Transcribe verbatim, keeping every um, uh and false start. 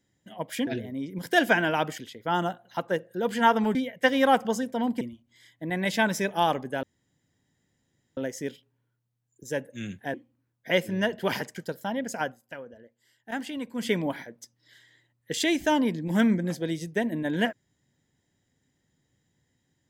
اوبشن يعني مختلفه عن العاب كل شيء. فانا حطيت الاوبشن هذا موجود، تغييرات بسيطه ممكن ان النيشان يصير ار بدال لا يصير زد، بحيث انه توحد الكتله الثانيه بس عادي تتعود عليه. اهم شيء انه يكون شيء موحد. الشيء الثاني المهم بالنسبه لي جدا ان اللعبه